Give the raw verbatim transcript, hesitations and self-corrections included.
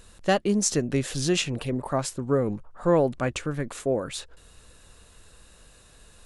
That instant, the physician came across the room, hurled by terrific force.